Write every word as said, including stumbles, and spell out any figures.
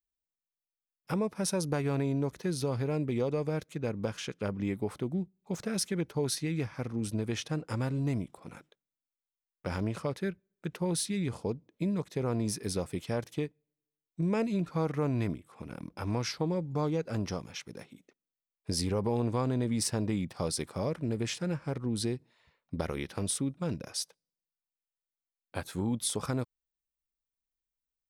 اما پس از بیان این نکته ظاهراً به یاد آورد که در بخش قبلی گفتگو گفته است که به توصیه هر روز نوشتن عمل نمی کند. به همین خاطر به توصیه خود این نکته را نیز اضافه کرد که من این کار را نمی کنم، اما شما باید انجامش بدهید. زیرا به عنوان نویسنده‌ای تازه کار نوشتن هر روزه برایتان سودمند است. اتوود سخن